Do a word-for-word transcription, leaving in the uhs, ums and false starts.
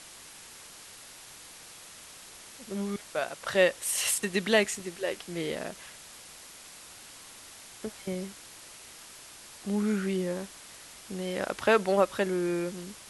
Oui, bah, après, c'est des blagues, c'est des blagues, mais, heu, mais oui, oui, heu, mais après, bon, après le